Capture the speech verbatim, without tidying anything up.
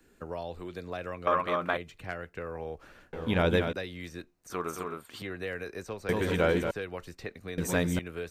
a role who would then later on go on to be a major character, or, or you know, they you know, they use it sort of sort of here and there. And it's also because you know, Third Watch is technically in the same universe